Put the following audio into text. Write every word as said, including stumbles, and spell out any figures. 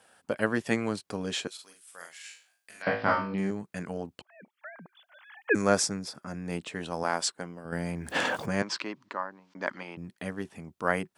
but everything was deliciously fresh, and I found new and old and lessons on nature's Alaska moraine, landscape gardening that made everything bright